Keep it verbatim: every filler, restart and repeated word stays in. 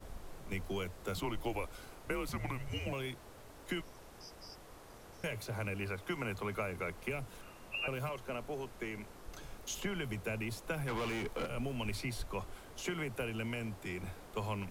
Niinku, että se oli kova. Meillä oli semmonen, mulla oli ky... yhdeksän hänen lisäksi, kymmenet oli kaiken kaikkiaan. Oli hauskana, puhuttiin Sylvitädistä, joka oli äh, mummoni sisko. Sylvitädille mentiin tohon